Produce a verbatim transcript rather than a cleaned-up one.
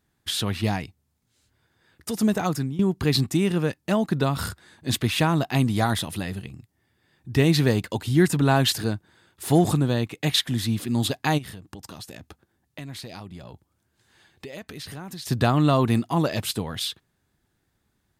Zoals jij. Tot en met Oud en Nieuw presenteren we elke dag een speciale eindejaarsaflevering. Deze week ook hier te beluisteren, volgende week exclusief in onze eigen podcast-app, N R C Audio. De app is gratis te downloaden in alle appstores.